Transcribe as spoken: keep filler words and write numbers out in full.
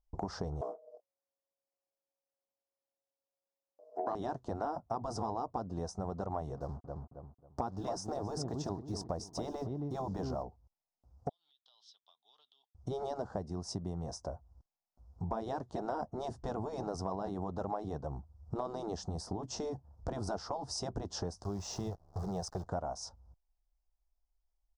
Покушение. Яркина обозвала Подлесного дармоедом. Подлесный выскочил из постели и убежал. Он метался по городу и не находил себе места. Бояркина не впервые назвала его дармоедом, но нынешний случай превзошел все предшествующие в несколько раз.